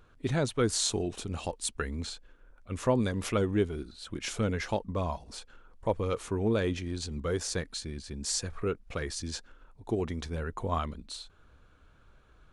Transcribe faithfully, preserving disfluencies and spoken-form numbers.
It has both salt and hot springs, and from them flow rivers which furnish hot baths, proper for all ages and both sexes in separate places according to their requirements.